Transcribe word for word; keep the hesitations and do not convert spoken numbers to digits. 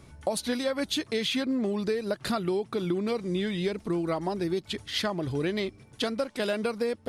Australia ਵਿੱਚ Asian ਮੂਲ ਦੇ ਲੱਖਾਂ ਲੋਕ ਲੂਨਰ ਨਿਊ ਈਅਰ ਪ੍ਰੋਗਰਾਮਾਂ ਦੇ ਵਿੱਚ ਸ਼ਾਮਲ ਹੋ ਰਹੇ ਨੇ। ਚੰਦਰ ਕੈਲੰਡਰ ਦੇ